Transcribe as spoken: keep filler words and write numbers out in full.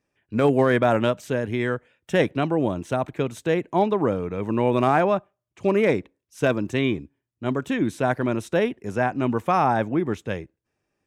No worry about an upset here. Take number one, South Dakota State on the road over Northern Iowa, twenty-eight seventeen. Number two, Sacramento State is at number five, Weber State.